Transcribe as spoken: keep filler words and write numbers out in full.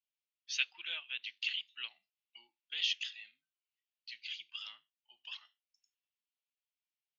Sa couleur va du gris blanc au beige crème, du gris brun au brun.